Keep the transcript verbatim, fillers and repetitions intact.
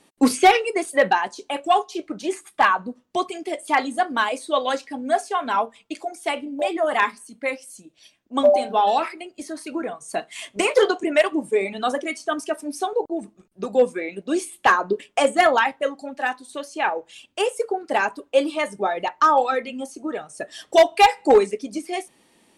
O cerne desse debate é qual tipo de Estado potencializa mais sua lógica nacional e consegue melhorar-se per si, mantendo a ordem e sua segurança. Dentro do primeiro governo, nós acreditamos que a função do, go- do governo, do Estado, é zelar pelo contrato social. Esse contrato, ele resguarda a ordem e a segurança. Qualquer coisa que diz respeito